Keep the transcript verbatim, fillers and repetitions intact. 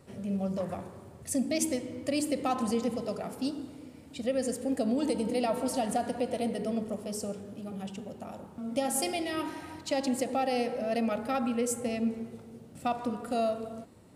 din Moldova. Sunt peste trei sute patruzeci de fotografii și trebuie să spun că multe dintre ele au fost realizate pe teren de domnul profesor Ion H. Ciubotaru. De asemenea, ceea ce mi se pare remarcabil este faptul că